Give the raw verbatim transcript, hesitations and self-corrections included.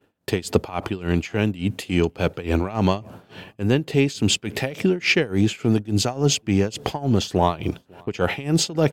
taste the popular and trendy Tío Pepe and Rama, and then taste some spectacular sherries from the Gonzalez B S Palmas line, which are hand-selected